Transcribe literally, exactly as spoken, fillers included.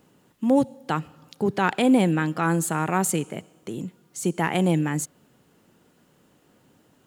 Mutta kuta enemmän kansaa rasitettiin, sitä enemmän